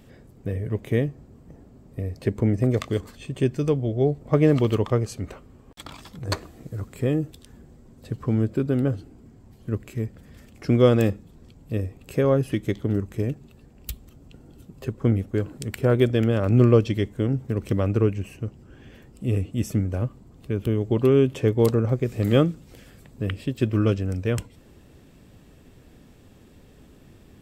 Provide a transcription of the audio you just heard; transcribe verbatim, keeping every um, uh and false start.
네, 이렇게 네, 제품이 생겼고요. 실제 뜯어보고 확인해 보도록 하겠습니다. 네, 이렇게 제품을 뜯으면 이렇게 중간에 예, 케어할 수 있게끔 이렇게 제품이 있고요. 이렇게 하게 되면 안 눌러지게끔 이렇게 만들어 줄 수 예, 있습니다. 그래서 요거를 제거를 하게 되면 네, 실제 눌러지는데요.